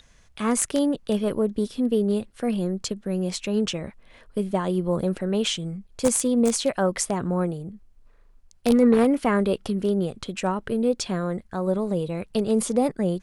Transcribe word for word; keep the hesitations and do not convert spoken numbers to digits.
asking if it would be convenient for him to bring a stranger with valuable information to see Mister Oakes that morning. And the man found it convenient to drop into town a little later and incidentally